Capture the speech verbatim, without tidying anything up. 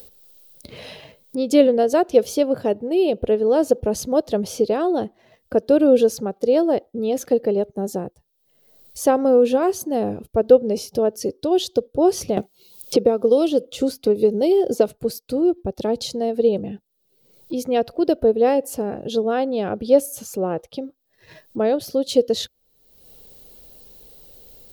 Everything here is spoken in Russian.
Неделю назад я все выходные провела за просмотром сериала, который уже смотрела несколько лет назад. Самое ужасное в подобной ситуации то, что после тебя гложет чувство вины за впустую потраченное время. Из ниоткуда появляется желание объесться сладким. В моем случае это шоколад.